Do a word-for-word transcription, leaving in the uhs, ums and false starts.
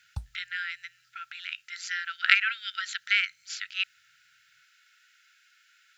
dinner and then probably like dessert or I don't know what was the plans, okay?